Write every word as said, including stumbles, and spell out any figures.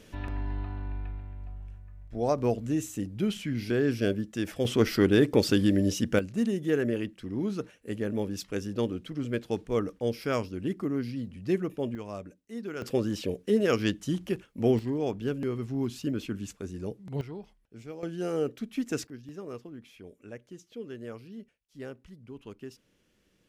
Pour aborder ces deux sujets, j'ai invité François Chollet, conseiller municipal délégué à la mairie de Toulouse, également vice-président de Toulouse Métropole en charge de l'écologie, du développement durable et de la transition énergétique. Bonjour, bienvenue à vous aussi, monsieur le vice-président. Bonjour. Je reviens tout de suite à ce que je disais en introduction. La question de l'énergie qui implique d'autres questions.